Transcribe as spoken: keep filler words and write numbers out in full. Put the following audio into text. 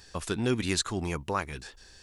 off that nobody has called me a blackguard.